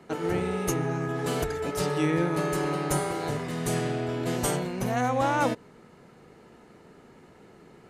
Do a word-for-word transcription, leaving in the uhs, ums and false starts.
to you. Now I